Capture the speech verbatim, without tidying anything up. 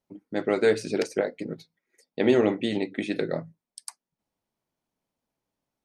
Me pole tõesti sellest rääkinud. Ja minul on piinlik küsida ka.